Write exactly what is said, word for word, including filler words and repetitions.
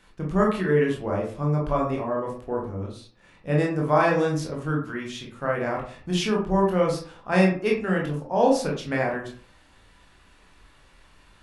The procurator's wife hung upon the arm of Porthos, and in the violence of her grief she cried out, "Monsieur Porthos, I am ignorant of all such matters."